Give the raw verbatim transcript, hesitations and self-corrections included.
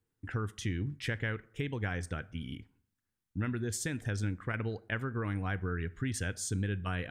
Curve two, check out cable guys dot d e. Remember, this synth has an incredible, ever-growing library of presets submitted by